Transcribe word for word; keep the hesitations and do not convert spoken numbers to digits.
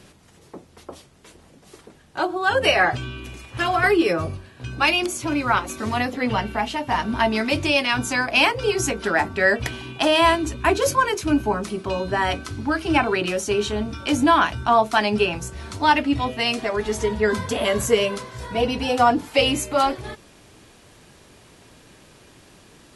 Oh, hello there. How are you? My name's Tony Ross from one oh three point one Fresh F M. I'm your midday announcer and music director, and I just wanted to inform people that working at a radio station is not all fun and games. A lot of people think that we're just in here dancing, maybe being on Facebook.